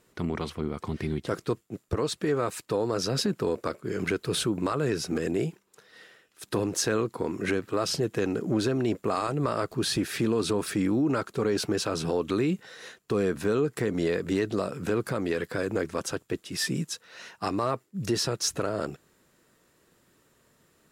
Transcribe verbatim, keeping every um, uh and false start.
tomu rozvoju a kontinuite. Tak to prospieva v tom, a zase to opakujem, že to sú malé zmeny v tom celkom, že vlastne ten územný plán má akúsi filozofiu, na ktorej sme sa zhodli. To je veľké mier, viedla, veľká mierka, jednak dvadsaťpäť tisíc a má desať strán.